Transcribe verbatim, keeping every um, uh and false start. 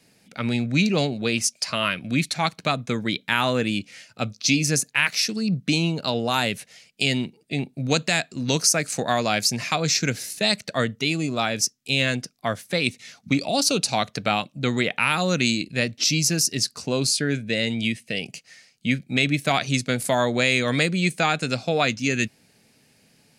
I mean, we don't waste time. We've talked about the reality of Jesus actually being alive in, in what that looks like for our lives and how it should affect our daily lives and our faith. We also talked about the reality that Jesus is closer than you think. You maybe thought he's been far away, or maybe you thought that the whole idea that